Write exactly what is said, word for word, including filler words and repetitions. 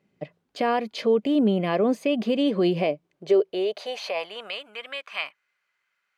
चार छोटी मीनारों से घिरी हुई है जो एक ही शैली में निर्मित हैं।